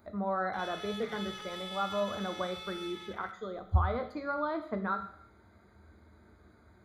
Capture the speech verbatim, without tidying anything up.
more at a basic understanding level in a way for you to actually apply it to your life and not